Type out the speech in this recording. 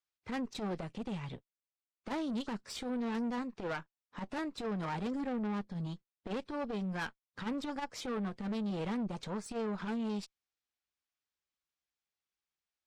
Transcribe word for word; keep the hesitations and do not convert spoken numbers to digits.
単調だけである。だいに楽章のアンダンテは、破単調のアレグロの後に、ベートーベンが感情楽章のために選んだ調整を反映し、